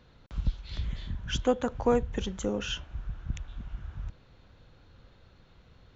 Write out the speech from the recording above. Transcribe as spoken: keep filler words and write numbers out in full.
что такое пердеж